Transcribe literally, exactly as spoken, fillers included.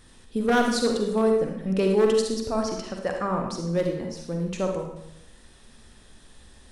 He rather sought to avoid them, and gave orders to his party to have their arms in readiness for any trouble.